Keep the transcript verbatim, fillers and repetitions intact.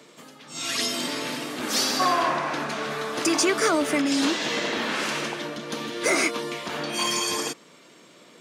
Did you call for me?